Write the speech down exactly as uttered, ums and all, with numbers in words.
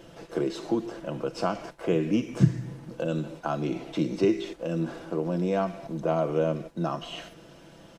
crescut, învățat, hrănit în anii cincizeci în România, dar n-am